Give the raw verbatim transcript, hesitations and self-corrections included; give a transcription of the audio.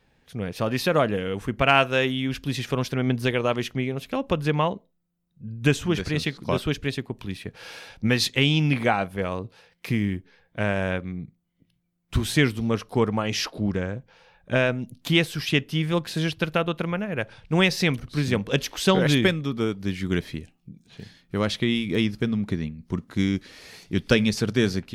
Não é? Se ela disser, olha, eu fui parada e os polícias foram extremamente desagradáveis comigo, não sei o que, ela pode dizer mal da sua experiência, claro. da sua experiência com a polícia. Mas é inegável que um, tu seres de uma cor mais escura, um, que é suscetível que sejas tratado de outra maneira. Não é sempre, por Sim. exemplo, a discussão eu acho de... Depende da, da geografia. Sim. Eu acho que aí, aí depende um bocadinho, porque eu tenho a certeza que